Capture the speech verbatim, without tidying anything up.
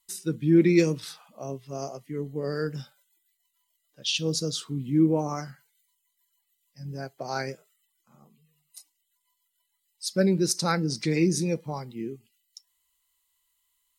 the beauty of of, uh, of your word that shows us who you are, and that by um, spending this time just gazing upon you,